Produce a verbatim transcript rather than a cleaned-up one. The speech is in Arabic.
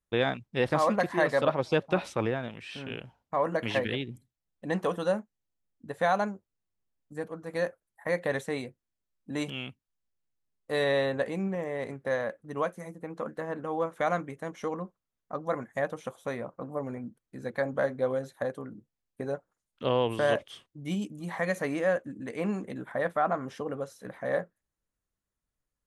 يعني هي كان هقول سنين لك كتير حاجه الصراحة، بقى بس هي ه- بتحصل يعني، مش مم. هقول لك مش حاجه. بعيد. اللي انت قلته ده، ده فعلا زي ما قلت كده حاجه كارثيه. ليه؟ امم. آه لان آه، انت دلوقتي الحته اللي انت قلتها اللي هو فعلا بيهتم بشغله اكبر من حياته الشخصيه، اكبر من اذا كان بقى الجواز حياته ال- كده. اه بالظبط. فدي دي حاجه سيئه، لان الحياه فعلا مش شغل بس. الحياه